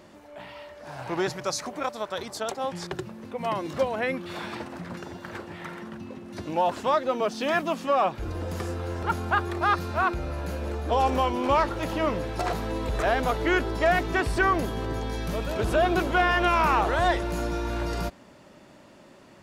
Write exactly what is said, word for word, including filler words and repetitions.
Probeer eens met dat schoepratten dat daar iets uithoudt. Come on, go Henk. Maar fuck, dat marcheert of wat? Oh, maar machtig jong. Hé, hey, maar Kurt, kijk eens jong. We zijn er bijna. Right.